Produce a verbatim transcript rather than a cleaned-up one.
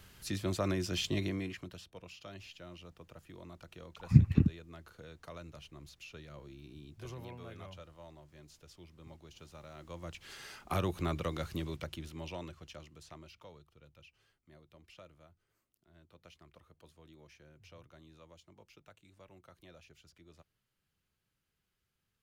Związanej ze śniegiem mieliśmy też sporo szczęścia, że to trafiło na takie okresy, kiedy jednak kalendarz nam sprzyjał i, i też nie były na czerwono, więc te służby mogły jeszcze zareagować, a ruch na drogach nie był taki wzmożony, chociażby same szkoły, które też miały tą przerwę. To też nam trochę pozwoliło się przeorganizować, no bo przy takich warunkach nie da się wszystkiego za